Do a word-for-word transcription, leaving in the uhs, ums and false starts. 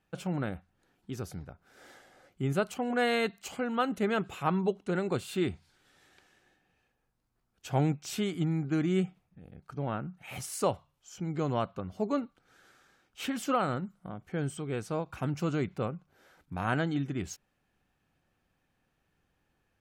인사청문회 있었습니다. 인사청문회 철만 되면 반복되는 것이 정치인들이 그동안 애써 숨겨놓았던 혹은 실수라는 표현 속에서 감춰져 있던 많은 일들이 있습니다.